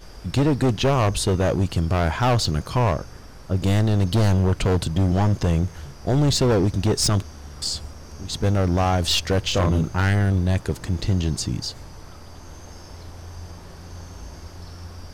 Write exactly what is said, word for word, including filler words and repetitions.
Get a good job so that we can buy a house and a car. Again and again we're told to do one thing, only so that we can get something else. We spend our lives stretched on an iron neck of contingencies.